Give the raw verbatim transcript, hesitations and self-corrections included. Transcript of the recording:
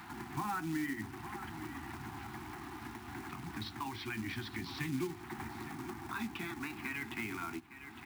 Pardon me. Verdammtes ausländisches Gesindel. I can't make head or tail out of you.